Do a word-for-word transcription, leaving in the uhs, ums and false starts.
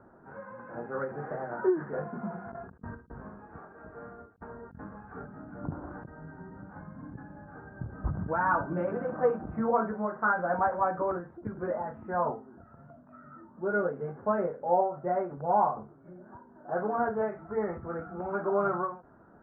Guys are right there. Wow, maybe they play two hundred more times. I might want to go to the stupid ass show. Literally, they play it all day long. Everyone has that experience when they want to go in a room.